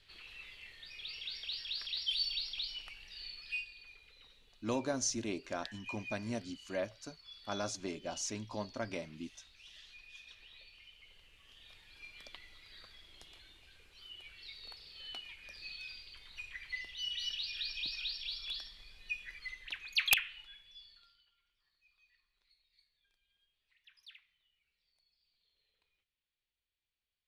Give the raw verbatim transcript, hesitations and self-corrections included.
Logan si reca, in compagnia di Wraith, a Las Vegas e incontra Gambit.